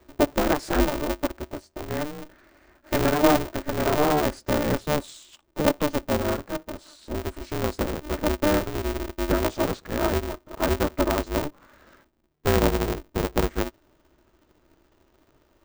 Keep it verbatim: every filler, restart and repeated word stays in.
un poco era celo, ¿no? Porque pues también generaba, generaba este, esos cotos de poder que pues son difíciles de, de romper y ya no sabes qué hay, hay detrás, ¿no? Pero, pero por ejemplo,